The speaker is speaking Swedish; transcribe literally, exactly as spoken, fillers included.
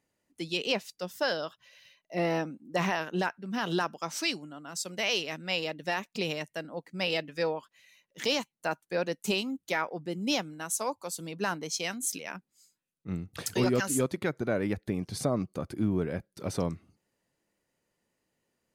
ge efter för eh, det här, de här laborationerna som det är med verkligheten och med vår rätt att både tänka och benämna saker som ibland är känsliga. Mm. Och jag, jag, kan... jag tycker att det där är jätteintressant att ur ett, alltså